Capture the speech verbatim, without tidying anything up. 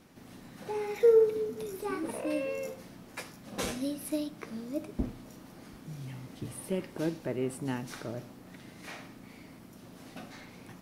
Did he say good? No, he said good, but it's not good.